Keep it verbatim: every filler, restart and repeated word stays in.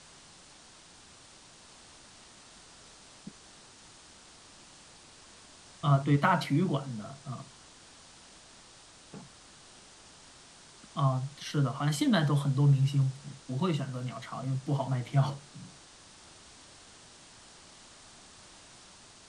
啊，对，大体育馆的啊。啊，是的，好像现在都很多明星不不会选择鸟巢，因为不好卖票。